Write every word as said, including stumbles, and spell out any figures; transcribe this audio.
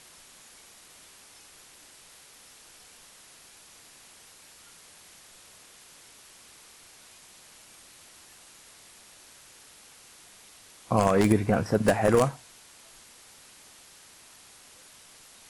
اه يجري كده، تصدق حلوة.